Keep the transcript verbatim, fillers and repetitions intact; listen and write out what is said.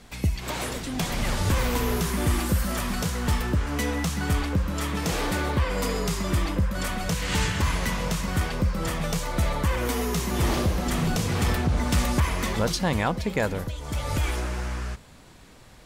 Let's hang out together.